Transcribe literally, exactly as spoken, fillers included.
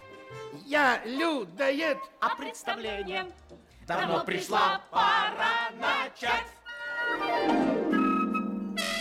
Я людоед. А представление? Давно пришла пора начать.